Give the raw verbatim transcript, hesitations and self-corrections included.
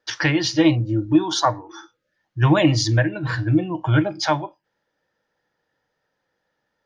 tefka-as-d ayen d-yewwi usaḍuf, d wayen zemren ad xedmen uqbel ad taweḍ.